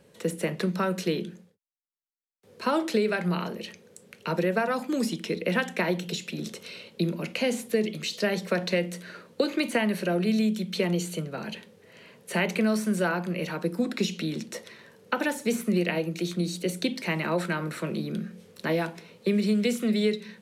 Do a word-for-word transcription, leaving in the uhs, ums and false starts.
das Zentrum Paul Klee. Paul Klee war Maler, aber er war auch Musiker. Er hat Geige gespielt, im Orchester, im Streichquartett und mit seiner Frau Lili, die Pianistin war. Zeitgenossen sagen, er habe gut gespielt, aber das wissen wir eigentlich nicht. Es gibt keine Aufnahmen von ihm. Naja, immerhin wissen wir,